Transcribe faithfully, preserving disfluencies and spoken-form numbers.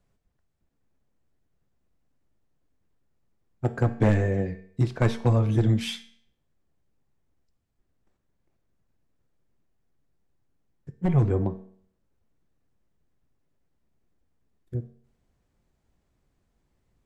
Aga be, ilk aşk olabilirmiş. Öyle oluyor mu?